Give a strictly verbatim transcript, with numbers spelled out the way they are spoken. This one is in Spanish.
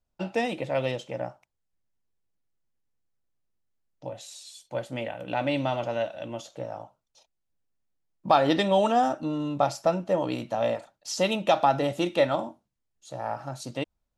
y que sea lo que Dios quiera. Pues, pues mira, la misma hemos, hemos quedado. Vale, yo tengo una mmm, bastante movidita. A ver, ser incapaz de decir que no. O sea, si te